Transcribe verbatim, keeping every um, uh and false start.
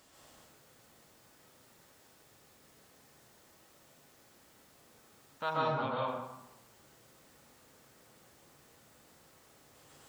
فاهمك اه.